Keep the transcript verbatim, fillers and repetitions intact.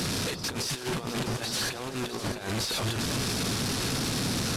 It's considered one of the best calendar events of the